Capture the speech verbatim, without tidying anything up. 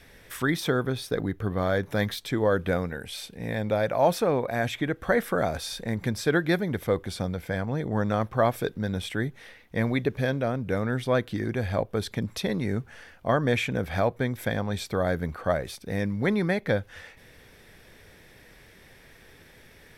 free service that we provide thanks to our donors. And I'd also ask you to pray for us and consider giving to Focus on the Family. We're a nonprofit ministry, and we depend on donors like you to help us continue our mission of helping families thrive in Christ. And when you make a